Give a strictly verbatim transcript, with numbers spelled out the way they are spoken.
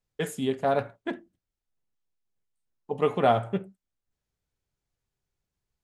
Parecia, cara. Vou procurar.